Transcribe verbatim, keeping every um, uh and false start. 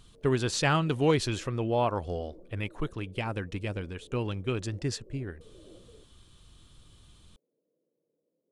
There was a sound of voices from the waterhole, and they quickly gathered together their stolen goods and disappeared.